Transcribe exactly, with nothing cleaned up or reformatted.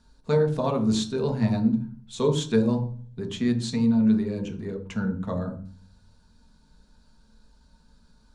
Claire thought of the still hand, so still that she had seen under the edge of the upturned car.